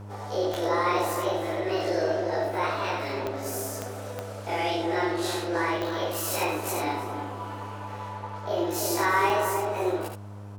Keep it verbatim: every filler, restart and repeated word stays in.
It lies in the middle of the heavens, very much like its center. In size and